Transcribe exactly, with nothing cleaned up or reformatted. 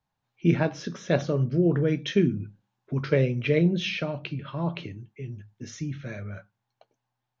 He had success on Broadway too, portraying James "Sharky" Harkin in "The Seafarer".